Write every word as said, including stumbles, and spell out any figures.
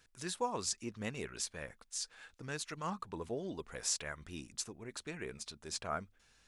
This was, in many respects, the most remarkable of all the press stampedes that were experienced at this time.